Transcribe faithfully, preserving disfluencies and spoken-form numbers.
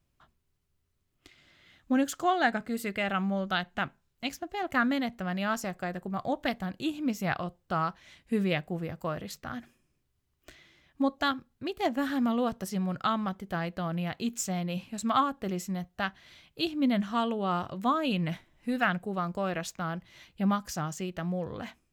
Mun yksi kollega kysyi kerran multa, että eikö mä pelkään menettäväni asiakkaita, kun mä opetan ihmisiä ottaa hyviä kuvia koiristaan. Mutta miten vähän mä luottaisin mun ammattitaitooni ja itseeni, jos mä ajattelisin, että ihminen haluaa vain hyvän kuvan koirastaan ja maksaa siitä mulle.